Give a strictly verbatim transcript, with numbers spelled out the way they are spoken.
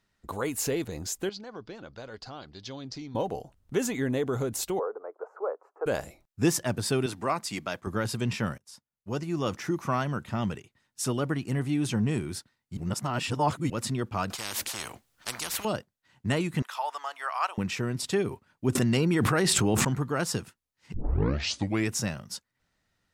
Great savings. There's never been a better time to join T-Mobile. Visit your neighborhood store to make the switch today. This episode is brought to you by Progressive Insurance. Whether you love true crime or comedy, celebrity interviews or news, you must not shut what's in your podcast queue. And guess what? Now you can call them on your auto insurance too with the Name Your Price tool from Progressive. The way it sounds.